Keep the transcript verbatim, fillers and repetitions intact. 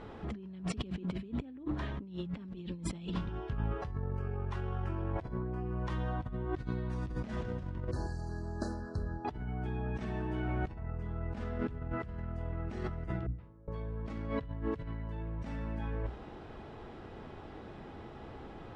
Tohina amintsika vetivety aloha ny tamberin'izay.